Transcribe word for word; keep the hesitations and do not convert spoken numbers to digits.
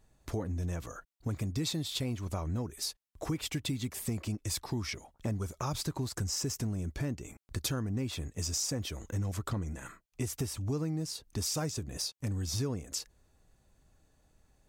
important than ever. When conditions change without notice, quick strategic thinking is crucial. And with obstacles consistently impending, determination is essential in overcoming them. It's this willingness, decisiveness, and resilience